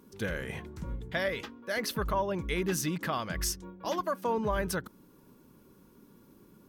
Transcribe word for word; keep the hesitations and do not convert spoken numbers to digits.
day. Hey, thanks for calling A to Z Comics. All of our phone lines are...